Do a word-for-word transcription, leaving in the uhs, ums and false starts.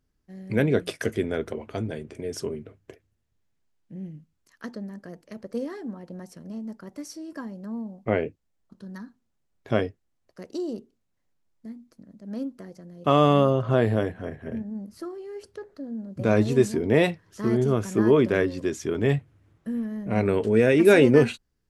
う何がきっん。かけになるかわかんないんでね、そういうのって。うん。あとなんかやっぱ出会いもありますよね。なんか私以外のはい。大人はい。とかいい、なんていうのだ、メンターじゃないあけど、なんあ、か、はいはいはいはい。うんうん、そういう人との出大事です会いもよね。そういうのは大事かすごいなって思大事ですよね。う。うんうんあの、うん。親以まあそれが、外の人。